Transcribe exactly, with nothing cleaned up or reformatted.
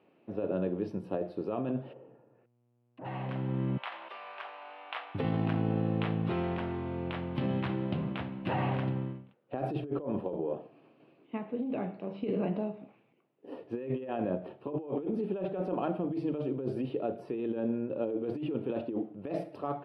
seit einer gewissen Zeit zusammen. Herzlich willkommen, Frau Bohr. Herzlichen Dank, dass ich hier sein darf. Sehr gerne. Frau Bohr, würden Sie vielleicht ganz am Anfang ein bisschen was über sich erzählen, über sich und vielleicht die Westtrack